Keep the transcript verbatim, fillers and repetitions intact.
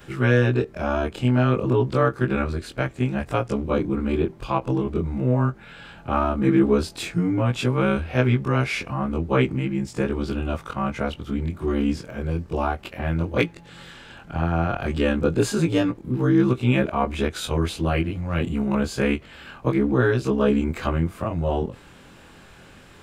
Red uh, came out a little darker than I was expecting. I thought the white would have made it pop a little bit more. Uh, maybe there was too much of a heavy brush on the white. Maybe instead it wasn't enough contrast between the grays and the black and the white. Uh, again, but this is again where you're looking at object source lighting, right? You want to say, okay, where is the lighting coming from? Well,